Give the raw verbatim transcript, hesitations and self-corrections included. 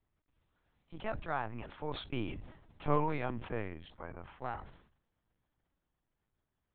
He kept driving at full speed, totally unfazed by the flap.